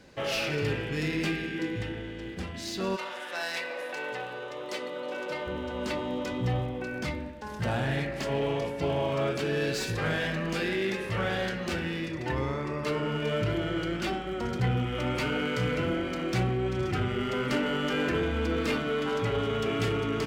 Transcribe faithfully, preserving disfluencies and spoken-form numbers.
Should be so thankful, thankful for this friendly, friendly world.